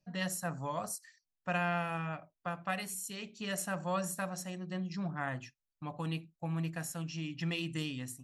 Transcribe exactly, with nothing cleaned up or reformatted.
dessa voz para parecer que essa voz estava saindo dentro de um rádio, uma coni- comunicação de, de Mayday, assim.